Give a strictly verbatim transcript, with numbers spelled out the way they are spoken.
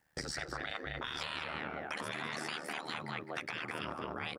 It's the same for me. Uh, but it's not the same thing like, like The Godfather, right?